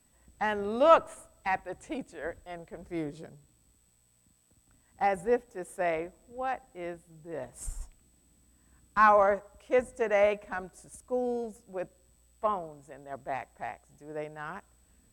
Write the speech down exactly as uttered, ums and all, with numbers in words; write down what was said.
and looks at the teacher in confusion, as if to say, what is this? Our kids today come to schools with phones in their backpacks, do they not?